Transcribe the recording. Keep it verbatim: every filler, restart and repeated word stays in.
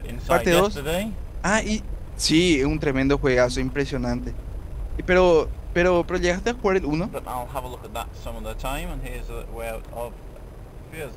Parte dos. Ah, y sí, un tremendo juegazo, impresionante. Pero, pero, pero llegaste a jugar el uno.